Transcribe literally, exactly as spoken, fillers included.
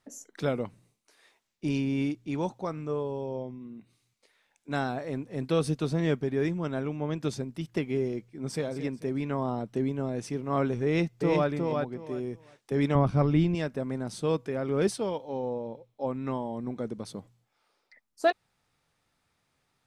Claro. Y, y vos cuando, mm, nada, en, en todos estos años de periodismo, ¿en algún momento sentiste que, que, no sé, alguien te vino a, te vino a decir no hables de esto, alguien como que te, te vino a bajar línea, te amenazó, te algo de eso, o, o no, nunca te pasó?